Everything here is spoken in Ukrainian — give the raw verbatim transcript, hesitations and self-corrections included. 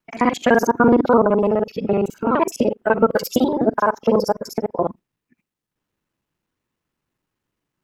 Краще запам'ятовування необхідної інформації робить постійні нотатки у записнику.